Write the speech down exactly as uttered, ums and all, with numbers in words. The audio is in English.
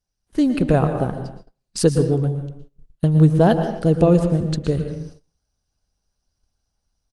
"Think about that," said the woman, and with that they both went to bed.